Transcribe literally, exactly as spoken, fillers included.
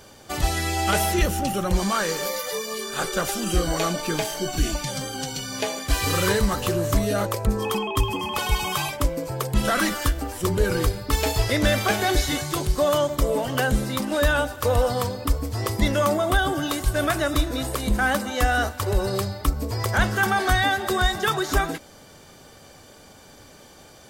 Asiyefuzwa na mamaye hatafuzwa na mwanamke mfupi. Rema Kiruvia, Tarik Zuberi. Nimepata mshituko kuona simu yako, ndio wewe ulisemaga mimi si hadhi yako. Hata mama yangu enjobu shock